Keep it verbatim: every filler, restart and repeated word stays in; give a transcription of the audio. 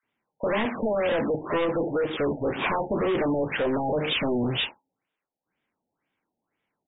What I carry of the schools of Richard was possibly the most dramatic change.